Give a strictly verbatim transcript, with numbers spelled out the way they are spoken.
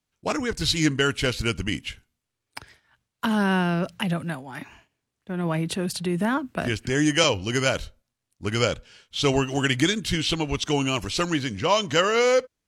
Why do we have to see him bare-chested at the beach? Uh, I don't know why. Don't know why he chose to do that, but yes, there you go. Look at that. Look at that. So we're we're going to get into some of what's going on. For some reason, John Garrett